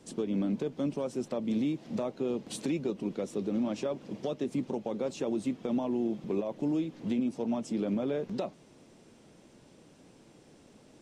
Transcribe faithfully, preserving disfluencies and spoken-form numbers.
experimente pentru a se stabili dacă strigătul, ca să-l denumim așa, poate fi propagat și auzit pe malul lacului. Din informațiile mele, da.